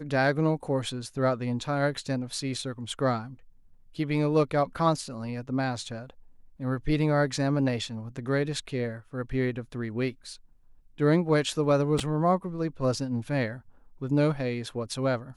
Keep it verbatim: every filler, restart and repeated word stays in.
diagonal courses throughout the entire extent of sea circumscribed, keeping a lookout constantly at the masthead, and repeating our examination with the greatest care for a period of three weeks, during which the weather was remarkably pleasant and fair, with no haze whatsoever.